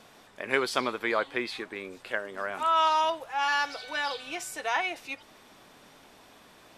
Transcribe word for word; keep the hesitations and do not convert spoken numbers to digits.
And who are some of the V I Ps you've been carrying around? Oh, um, well, yesterday, if you